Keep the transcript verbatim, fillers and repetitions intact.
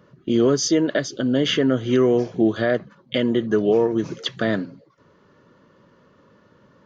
He was seen as a national hero who had ended the war with Japan.